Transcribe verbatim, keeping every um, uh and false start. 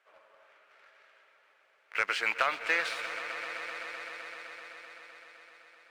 Representantes